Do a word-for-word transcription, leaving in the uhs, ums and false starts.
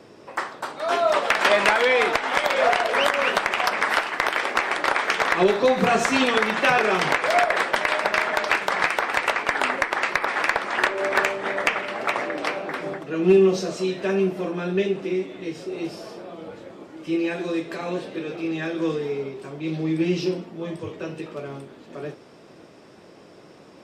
Bien, David. A Bocón Frasino en guitarra. Reunirnos así tan informalmente es, es, tiene algo de caos, pero tiene algo de también muy bello, muy importante para, para